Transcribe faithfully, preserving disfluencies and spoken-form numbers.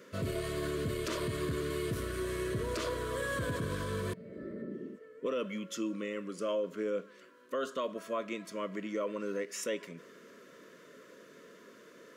What up, YouTube, man? Resolve here. First off, before I get into my video, I wanted to say con